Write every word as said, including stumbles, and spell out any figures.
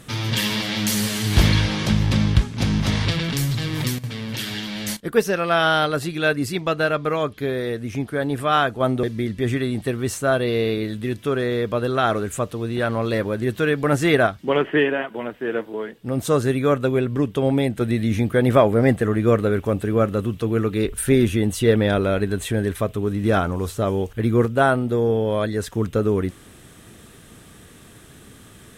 E questa era la, la sigla di Simbad Arab Rock eh, di cinque anni fa, quando ebbi il piacere di intervistare il direttore Padellaro del Fatto Quotidiano all'epoca. Direttore, buonasera. Buonasera, buonasera a voi. Non so se ricorda quel brutto momento di, di cinque anni fa, ovviamente lo ricorda per quanto riguarda tutto quello che fece insieme alla redazione del Fatto Quotidiano, lo stavo ricordando agli ascoltatori.